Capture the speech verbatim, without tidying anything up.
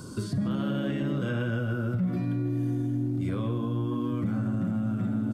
the smile out your eyes.